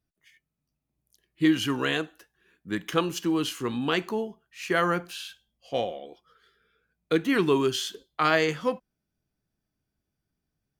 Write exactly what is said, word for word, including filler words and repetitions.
Here's a rant that comes to us from Michael Sheriffs Hall. Uh, Dear Lewis, I hope